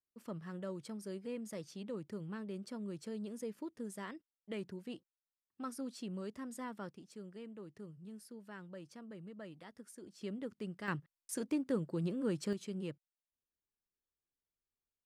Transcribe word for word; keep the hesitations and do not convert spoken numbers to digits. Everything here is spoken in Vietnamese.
phẩm hàng đầu trong giới game giải trí đổi thưởng mang đến cho người chơi những giây phút thư giãn, đầy thú vị. Mặc dù chỉ mới tham gia vào thị trường game đổi thưởng nhưng xu vàng bảy trăm bảy mươi bảy đã thực sự chiếm được tình cảm, sự tin tưởng của những người chơi chuyên nghiệp.